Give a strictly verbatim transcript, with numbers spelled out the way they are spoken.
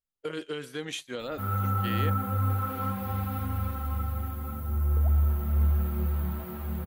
Ö- özlemiş diyor lan Türkiye'yi.